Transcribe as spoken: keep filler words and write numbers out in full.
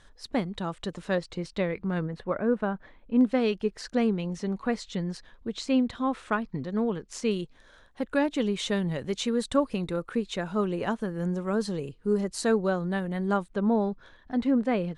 spent, after the first hysteric moments were over, in vague exclaimings and questions which seemed half frightened and all at sea, had gradually shown her that she was talking to a creature wholly other than the Rosalie who had so well known and loved them all, and whom they had